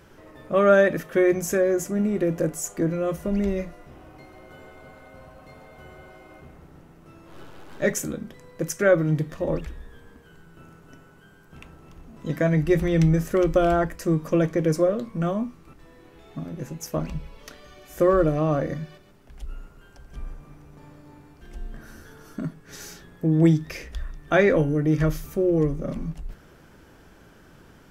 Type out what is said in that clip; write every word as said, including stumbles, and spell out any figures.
Alright, if Kraden says we need it, that's good enough for me. Excellent. Let's grab it and depart. You're gonna give me a mithril bag to collect it as well? No? Oh, I guess it's fine. Third eye. Weak. I already have four of them.